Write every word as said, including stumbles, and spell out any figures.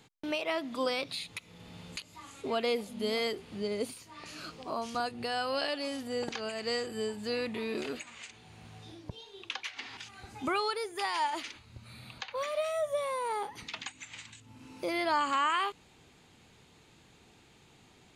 Made a glitch. What is this? This? Oh my god, what is this? What is this? Doo-doo. Bro, what is that? What is that? Is it a hive?